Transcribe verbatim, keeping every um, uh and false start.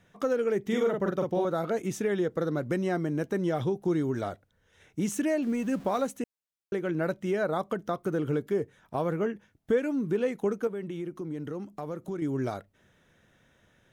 தாக்குதல்களை தீவிரப்படுத்தப் போவதாக இஸ்ரேலிய பிரதமர் பென்யாமின் நெத்தன்யாஹூ கூறியுள்ளார். இஸ்ரேல் மீது பாலஸ்தீனியர்கள் நடத்திய ராக்கெட் தாக்குதல்களுக்கு அவர்கள் பெரும் விலை கொடுக்க வேண்டியிருக்கும் என்றும் அவர் கூறியுள்ளார்.